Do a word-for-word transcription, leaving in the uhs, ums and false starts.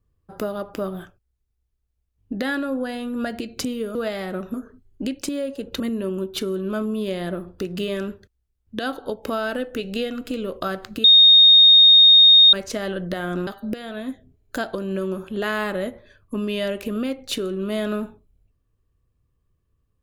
apokapoka dano weng ma gitiyo wero gitye ki me nongo cul ma myero pi gin dok opore pi gin ki luotgi macalo dano dok bene ka onongo lare omyero ki med cul meno.